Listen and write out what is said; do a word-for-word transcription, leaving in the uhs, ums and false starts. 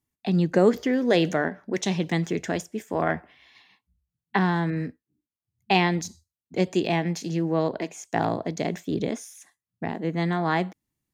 and you go through labor, which I had been through twice before, um, and at the end, you will expel a dead fetus rather than a live.